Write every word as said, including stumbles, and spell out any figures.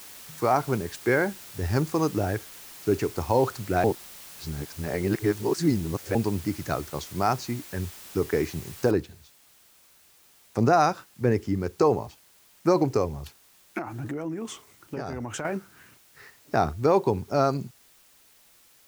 vragen we een expert de hem van het lijf, zodat je op de hoogte blijft. Rondom digitale transformatie en location intelligence. Vandaag ben ik hier met Thomas. Welkom Thomas. Ja, dankjewel Niels. Leuk ja. dat je er mag zijn. Ja, welkom. Um,